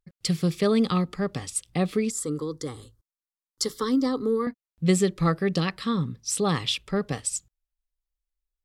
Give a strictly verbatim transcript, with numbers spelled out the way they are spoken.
to fulfilling our purpose every single day. To find out more, visit parker.com slash purpose.